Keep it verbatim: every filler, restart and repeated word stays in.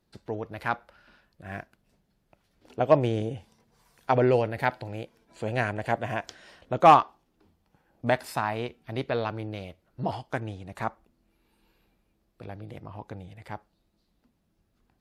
สปรูตนะครับนะฮะแล้วก็มีอะบาโลนนะครับตรงนี้สวยงามนะครับนะฮะแล้วก็แบ็กไซด์อันนี้เป็นลามิเนตมอฮอกกานีนะครับเป็นลามิเนตมอฮอกกานีนะครับ